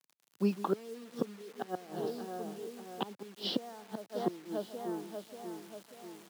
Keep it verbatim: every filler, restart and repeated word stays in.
We grow from the earth and we share her food.